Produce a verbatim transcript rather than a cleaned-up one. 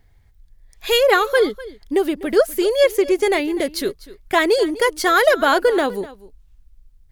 హే రాహుల్, నువ్విప్పుడు senior citizen అయ్యుండొచ్చు కానీ ఇంకా చాలా బాగున్నావు.